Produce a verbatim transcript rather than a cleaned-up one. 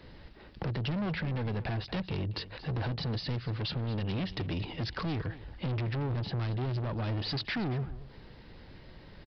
But the general trend over the past decades that the Hudson is safer for swimming than it used to be is clear. Andrew Drew has some ideas about why this is true.